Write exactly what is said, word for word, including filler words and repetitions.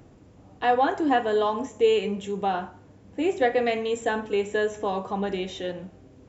I want to have a long stay in Juba please recommend me some places for accommodation